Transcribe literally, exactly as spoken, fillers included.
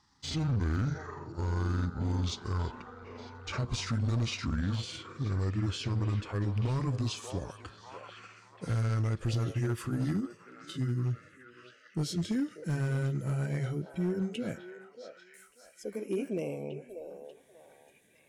Sunday, I was at Tapestry Ministries, and I did a sermon entitled Not of This Flock, and I present it here for you to listen to, and I hope you enjoy it. So good evening.